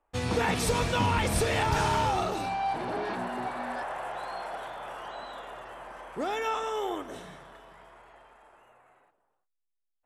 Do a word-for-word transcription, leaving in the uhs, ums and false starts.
Make some noise here! Right on!